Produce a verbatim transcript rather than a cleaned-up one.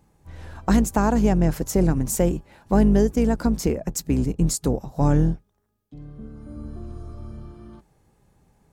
Og han starter her med at fortælle om en sag, hvor en meddeler kom til at spille en stor rolle.